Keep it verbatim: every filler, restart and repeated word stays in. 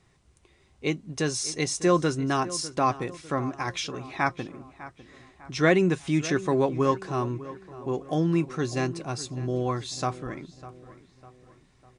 it does it still does not stop it from actually happening. Dreading the future for what will come will only present us more suffering.